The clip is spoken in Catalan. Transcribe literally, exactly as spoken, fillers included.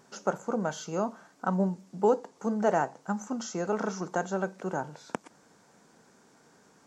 per formació amb un vot ponderat en funció dels resultats electorals.